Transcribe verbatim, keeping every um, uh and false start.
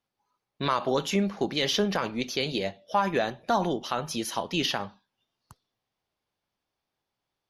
马脖菌普遍生长于田野、花园、道路旁及草地上。